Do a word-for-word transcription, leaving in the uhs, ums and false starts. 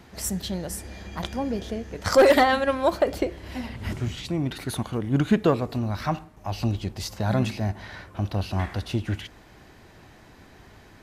гэсэн чинь бас алдгүй юм байлээ гэдэг хөө амар муухай тий. Жүжигчний мэргэжлийг сонхоор ерөөхдөө бол одоо нэг хамт олон гэж яддаг шүү дээ. арван жилийн хамт олон одоо чи жүжиг